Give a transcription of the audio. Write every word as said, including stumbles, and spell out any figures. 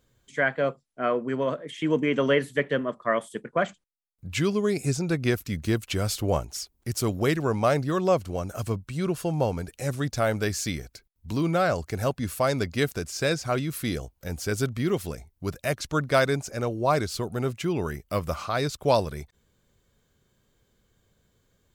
Draco, uh, we will. She will be the latest victim of Carl's stupid question. Jewelry isn't a gift you give just once. It's a way to remind your loved one of a beautiful moment every time they see it. Blue Nile can help you find the gift that says how you feel and says it beautifully, with expert guidance and a wide assortment of jewelry of the highest quality.